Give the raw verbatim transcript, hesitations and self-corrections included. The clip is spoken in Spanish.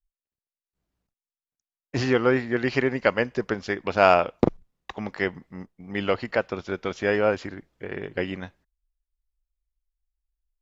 Y si yo lo, di- yo lo dije irónicamente, pensé, o sea, como que m- mi lógica tor- retorcida iba a decir eh, gallina.